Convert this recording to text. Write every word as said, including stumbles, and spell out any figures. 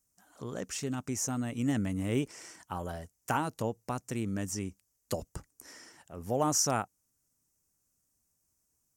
lepšie napísané, iné menej, ale táto patrí medzi top. Volá sa